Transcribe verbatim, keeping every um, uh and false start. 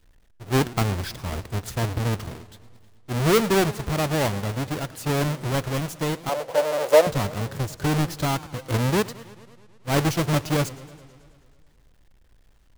rot angestrahlt, und zwar blutrot. Im Höhendom zu Paderborn, da wird die Aktion Red Wednesday am kommenden Sonntag, am Christkönigstag, beendet, weil Bischof Matthias